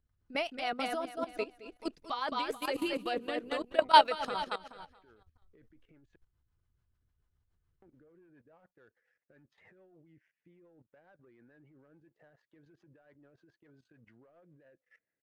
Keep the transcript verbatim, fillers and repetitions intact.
मैं Amazon पे उत्पाद ਦੇ ਸਹੀ ਵਰਣਨ ਤੋਂ ਪ੍ਰਭਾਵਿਤ ਹਾਂ। Until we feel badly, and then he runs a test, gives us a diagnosis, gives us a drug that